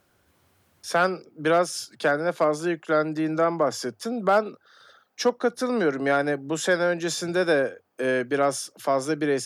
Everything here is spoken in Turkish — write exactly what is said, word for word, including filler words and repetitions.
Sen biraz kendine fazla yüklendiğinden bahsettin. Ben çok katılmıyorum. Yani bu sene öncesinde de e, biraz fazla bir